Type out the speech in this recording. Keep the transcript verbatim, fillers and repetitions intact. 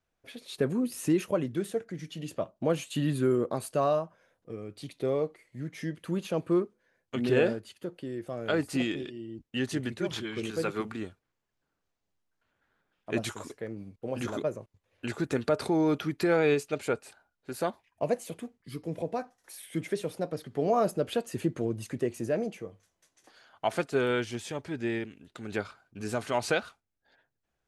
Je t'avoue, c'est, je crois, les deux seuls que j'utilise pas. Moi, j'utilise euh, Insta, euh, TikTok, YouTube, Twitch un peu, Ok. mais euh, TikTok et, Ah enfin, oui, Snap t'es- et, et YouTube et Twitter, Twitch, je euh, je connais pas les du avais tout. oubliés. Ah Et bah, du ça, coup, c'est quand même, pour moi, du c'est la coup, base, hein. du coup, t'aimes pas trop Twitter et Snapchat, c'est ça? En fait, surtout, je comprends pas ce que tu fais sur Snap, parce que pour moi, Snapchat, c'est fait pour discuter avec ses amis, tu vois. En fait, euh, je suis un peu des, comment dire, des influenceurs.